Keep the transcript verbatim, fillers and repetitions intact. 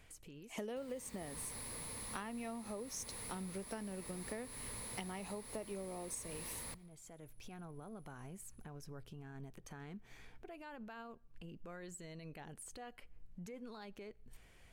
Hello listeners, I'm your host Amruta Nurgunkar, and I hope that you're all safe. In a set of piano lullabies I was working on at the time, but I got about eight bars in and got stuck, didn't like it.